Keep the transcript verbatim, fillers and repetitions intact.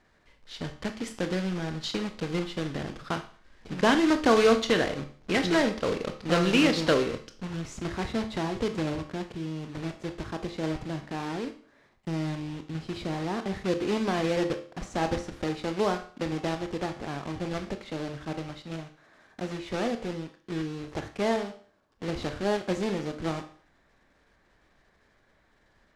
שאתה תסתדר עם האנשים הטובים שהם בעדך. גם עם הטעויות שלהם. יש להם טעויות. גם לי יש טעויות. אני שמחה שאת שאלת את זה, אורקה, כי באמת זאת אחת השאלות מהקהל. מישהי שאלה, איך יודעים מה הילד עשה בסופי שבוע, במידה ותדעת, ההורים לא מתקשרים אחד עם השנייה. אז היא שואלת אם היא תחקר, לשחרר, אז הנה זה כבר